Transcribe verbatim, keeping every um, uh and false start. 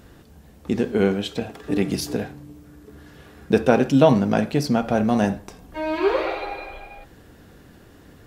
i det øverste registeret. Dette er et landemerke som er permanent.